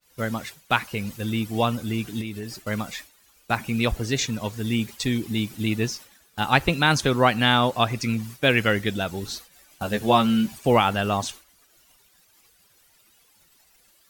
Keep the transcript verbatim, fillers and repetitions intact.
very much backing the League One league leaders, very much backing the opposition of the League Two league leaders. Uh, I think Mansfield right now are hitting very, very good levels. Uh, they've won four out of their last